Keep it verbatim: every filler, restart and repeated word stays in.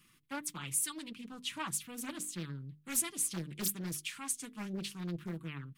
That's why so many people trust Rosetta Stone. Rosetta Stone is the most trusted language learning program.